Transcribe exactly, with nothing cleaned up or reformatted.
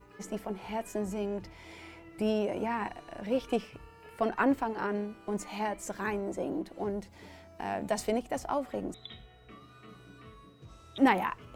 Die von Herzen singt, die ja richtig von Anfang an uns Herz rein singt. Und äh, das finde ich das aufregend. Naja,